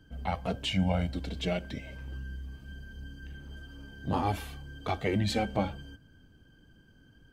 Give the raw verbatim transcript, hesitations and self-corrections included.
akad jiwa itu terjadi. Maaf, kakek ini siapa?